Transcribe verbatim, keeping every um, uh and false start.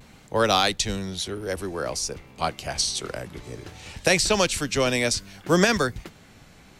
or at iTunes or everywhere else that podcasts are aggregated. Thanks so much for joining us. Remember,